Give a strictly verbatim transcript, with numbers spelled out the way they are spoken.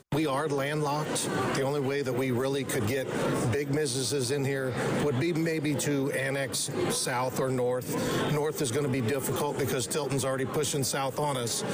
We are landlocked. The only way that we really could get big businesses in here would be maybe to annex south or north. North is going to be difficult because Tilton's already pushing south on us.